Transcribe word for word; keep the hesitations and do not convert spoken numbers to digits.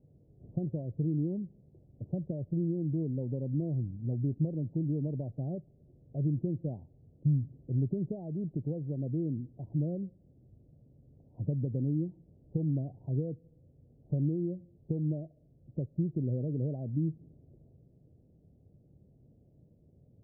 خمسة وعشرين يوم. ال خمسة وعشرين يوم دول لو ضربناهم، لو بيتمرن كل يوم اربع ساعات ادي مئتين ساعه. ال مئتين ساعه دي بتتوزع ما بين احمال، حاجات بدنيه، ثم حاجات فنيه، ثم تكتيك اللي هي الراجل هيلعب بيه.